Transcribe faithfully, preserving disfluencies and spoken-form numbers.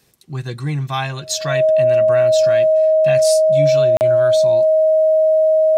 with a green and violet stripe and then a brown stripe. That's usually the universal